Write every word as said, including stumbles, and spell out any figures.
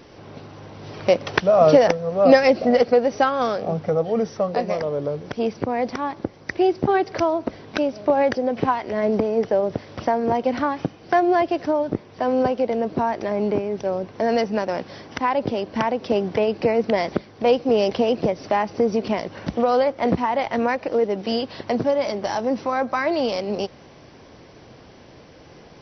لا كذا. No, it's it's for the song. اه كذا قولي السونج كمان اعملها. Peace poured hot, peace poured cold, peace poured in a pot nine days old. Some like it hot, some like it cold, some like it in the pot nine days old. And then there's another one. Pat a cake, pat a cake, baker's man. Bake me a cake as fast as you can. Roll it and pat it and mark it with a B and put it in the oven for a Barney and me.